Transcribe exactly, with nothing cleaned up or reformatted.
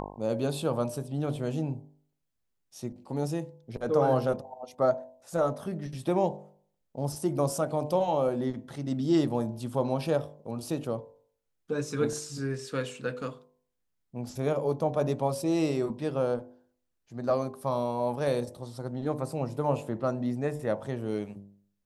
Bah, bien sûr, vingt-sept millions, tu imagines? C'est combien c'est? J'attends, Ouais. j'attends, je sais pas. C'est un truc, justement. On sait que dans cinquante ans, euh, les prix des billets ils vont être dix fois moins chers. On le sait, tu vois. Ouais, c'est vrai que Donc, c'est... Ouais, je suis d'accord. donc c'est-à-dire autant pas dépenser et au pire, euh, je mets de l'argent. Enfin, en vrai, c'est trois cent cinquante millions. De toute façon, justement, je fais plein de business et après, je,